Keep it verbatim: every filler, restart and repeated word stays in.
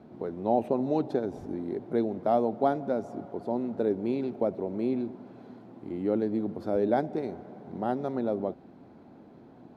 Pues no son muchas, y he preguntado cuántas, pues son tres mil, cuatro mil, y yo les digo, pues adelante, mándame las vacunas.